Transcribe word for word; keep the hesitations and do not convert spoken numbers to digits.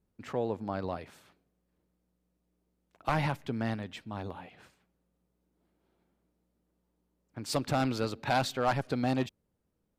control of my life. I have to manage my life. And sometimes as a pastor, I have to manage